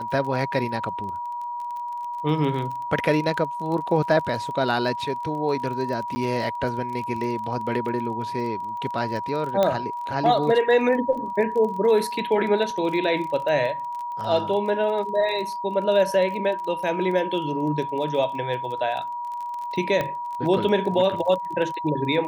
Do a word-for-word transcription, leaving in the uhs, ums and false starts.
जानता है वो है करीना कपूर। हम्म हम्म हम्म। बट करीना कपूर को होता है पैसों का लालच, तो वो इधर उधर जाती है एक्टर्स बनने के लिए, बहुत बड़े बड़े लोगों से के पास जाती है और हाँ खाली खाली हाँ, वो। मेरे मैं मेरे को मेरे को ब्रो इसकी थोड़ी मतलब स्टोरी लाइन पता है। अ, हाँ। तो मेरा मैं इसको मतलब ऐसा है कि मैं तो फैमिली मैन तो जरूर देखूंगा जो आपने मेरे को बताया। ठीक है। वो तो बिल्कुल मेरे को बहुत बिल्कुल। बहुत इंटरेस्टिंग लग रही है